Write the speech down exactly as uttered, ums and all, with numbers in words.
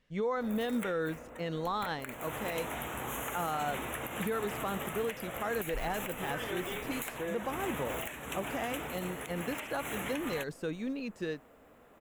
your members in line, okay? Uh, your responsibility, part of it as a pastor, is to teach the Bible, okay? And and this stuff is in there, so you need to